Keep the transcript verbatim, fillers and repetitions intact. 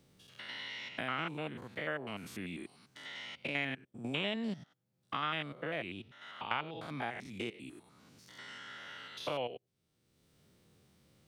and I'm going to prepare one for you. And when I'm ready, I will come back and get you. So